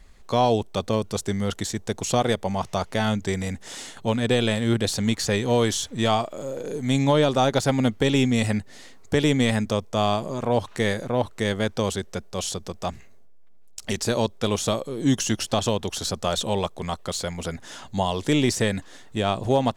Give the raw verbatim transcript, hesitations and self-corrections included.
kautta. Toivottavasti myöskin sitten, kun sarja pamahtaa käyntiin, niin on edelleen yhdessä, miksei ois. Ja Mingojalta aika semmoinen pelimiehen, pelimiehen tota, rohkea, rohkea veto sitten tuossa tota, itse ottelussa yksi yksi tasoituksessa taisi olla, kun nakkas semmoisen maltillisen ja huomat,